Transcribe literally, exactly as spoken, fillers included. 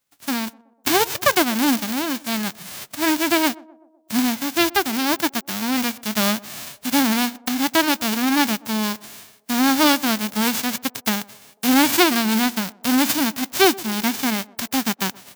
その、話し方がなんじゃないみたいな感じで、優しい人がね、多かったと思うんですけど、でもね、改めて今までこう、生放送でご一緒してきた エムシー の皆さん、エムシー の立ち位置にいらっしゃる方々、